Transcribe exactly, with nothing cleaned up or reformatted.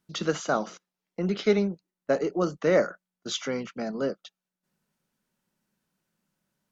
to the south, indicating that it was there the strange man lived.